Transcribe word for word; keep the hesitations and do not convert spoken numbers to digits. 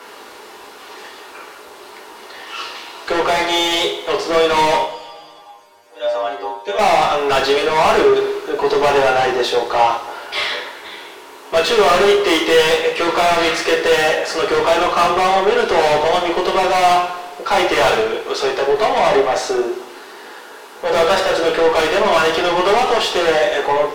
教会にお集いの皆様にとっては馴染みのある言葉ではないでしょうか。街を歩いていて教会を見つけて、その教会の看板を見るとこの御言葉が書いてある、そういったこともあります。また私たちの教会でも招きの言葉としてこの